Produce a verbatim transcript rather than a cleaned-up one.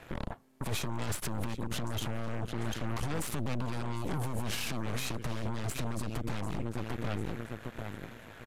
w osiemnastym wieku przed naszą erą królestwo Babilonii wywyższyło się, tak jak miasto na zapytanie.